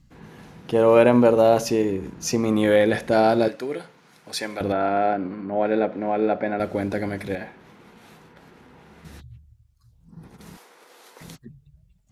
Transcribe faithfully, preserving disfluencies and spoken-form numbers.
Quiero ver en verdad si, si mi nivel está a la altura o si en verdad no vale la, no vale la pena la cuenta que me creé.